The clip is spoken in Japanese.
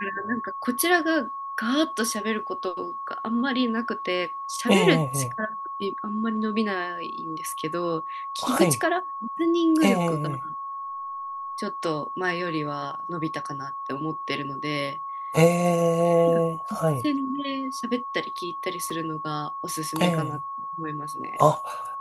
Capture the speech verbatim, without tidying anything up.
からなんかこちらがガーッと喋ることがあんまりなくて、え喋るえ、ええ、力ってあんまり伸びないんですけど、聞はい。く力、リスニングえ力がえ、ちょっと前よりは伸びたかなって思ってるので、ええ、実はい。践で喋ったり聞いたりするのがおすすえめかなってえ、思いますね。あ、